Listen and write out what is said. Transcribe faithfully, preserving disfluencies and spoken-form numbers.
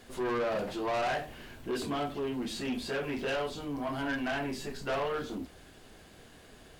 For uh, July, this month we received seventy thousand one hundred ninety-six dollars and